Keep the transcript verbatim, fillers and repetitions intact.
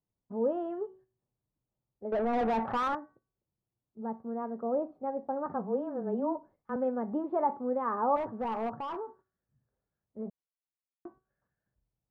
קבועים, לדבר לדעתך, בתמונה המקורית, שני המספרים הקבועים הם היו הממדים של התמונה, האורך והרוחב.